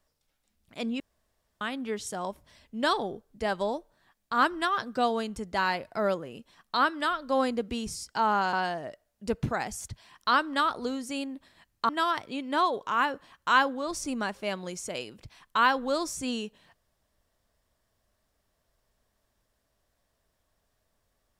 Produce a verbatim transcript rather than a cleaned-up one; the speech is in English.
and you find yourself, no, devil, I'm not going to die early. I'm not going to be uh, depressed. I'm not losing. I'm not, you know, I, I will see my family saved. I will see